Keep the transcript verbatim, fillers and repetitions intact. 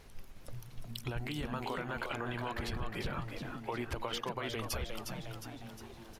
Langile emankorrenak anonimoak izaten dira, horietako asko bai behintzat.